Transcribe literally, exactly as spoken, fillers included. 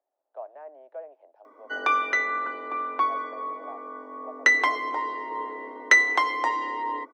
ก่อนหน้านี้ก็ยังเห็นทำตัว